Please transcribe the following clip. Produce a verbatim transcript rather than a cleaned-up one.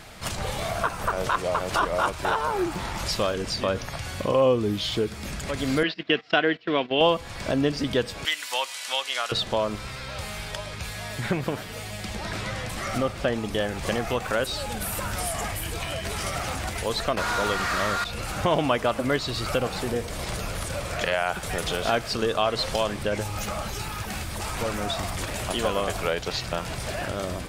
It's fine, it's fine. Holy shit. Fucking Mercy gets tethered to a wall, and then she gets pinned walk walking out of spawn. Not playing the game. Can you block Res? Was kind of following, nice. Oh my god, the Mercy is instead of C D. Yeah, that's it. Actually, out of spawn, dead. Poor Mercy. Even the greatest then. Uh.